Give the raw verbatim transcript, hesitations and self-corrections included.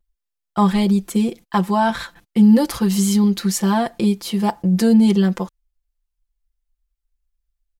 en réalité avoir une autre vision de tout ça et tu vas donner de l'importance.